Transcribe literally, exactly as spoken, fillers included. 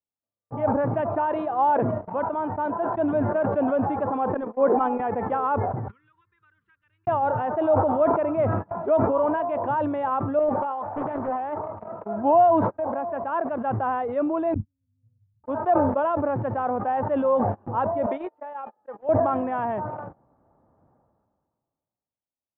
के भ्रष्टाचारी और वर्तमान सांसद चंद्रवंशी चंद्रवंशी के समर्थन में वोट मांगने आए थे। क्या आप उन लोगों पे भरोसा करेंगे और ऐसे लोगों को वोट करेंगे जो कोरोना के काल में आप लोगों का ऑक्सीजन जो है वो उस पर भ्रष्टाचार कर जाता है, एम्बुलेंस उस पर बड़ा भ्रष्टाचार होता है, ऐसे लोग आपके बीच है, आपसे वोट मांगने आए हैं।